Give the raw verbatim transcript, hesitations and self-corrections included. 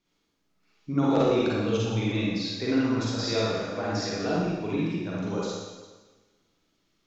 No cal dir que ambdós moviments tenen una especial rellevància en l'àmbit polític d'ambdues.